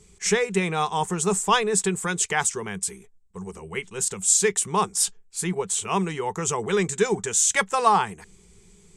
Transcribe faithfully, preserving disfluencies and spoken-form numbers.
Chez Dana offers the finest in French gastromancy, but with a wait list of six months. See what some New Yorkers are willing to do to skip the line.